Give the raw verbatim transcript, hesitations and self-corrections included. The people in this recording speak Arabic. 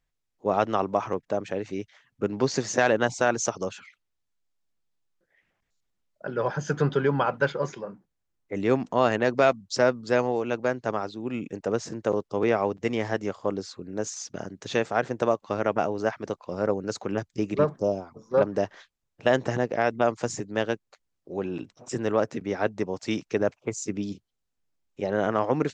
وقعدنا على البحر وبتاع مش عارف ايه. بنبص في الساعه لقيناها الساعه لسه حداشر. اللي هو حسيت انتوا اليوم ما عداش اصلا. اليوم اه هناك بقى بسبب زي ما بقول لك بقى، انت معزول، انت بس انت والطبيعه والدنيا هاديه خالص، والناس بقى انت شايف، عارف انت بقى القاهره بقى وزحمه القاهره والناس كلها بتجري بالظبط. بتاع الكلام بالظبط. ده. لا انت هناك قاعد بقى مفسد دماغك، وتحس ان الوقت بيعدي بطيء كده بتحس بيه. يعني انا عمري